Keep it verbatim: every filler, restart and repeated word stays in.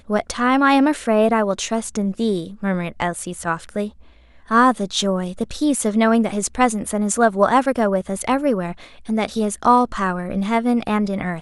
"What time I am afraid I will trust in thee," murmured Elsie softly. Ah, the joy, the peace of knowing that his presence and his love will ever go with us everywhere, and that he has all power in heaven and in earth.